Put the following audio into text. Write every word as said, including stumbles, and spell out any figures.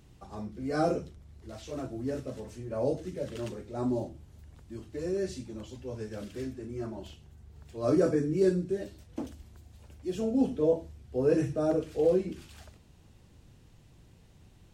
ampliar la zona cubierta por fibra óptica, que era un reclamo de ustedes y que nosotros desde Antel teníamos todavía pendiente. Y es un gusto poder estar hoy